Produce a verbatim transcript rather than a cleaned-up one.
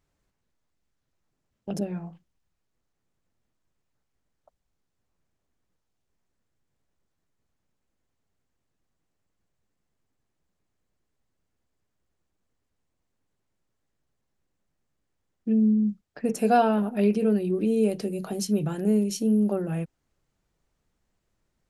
맞아요. 음, 그 제가 알기로는 요리에 되게 관심이 많으신 걸로 알고.